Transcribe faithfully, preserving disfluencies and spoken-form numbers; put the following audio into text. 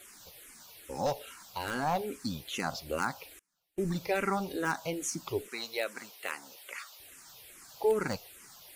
Anne y Charles Black publicaron la Enciclopedia Británica. Correcto.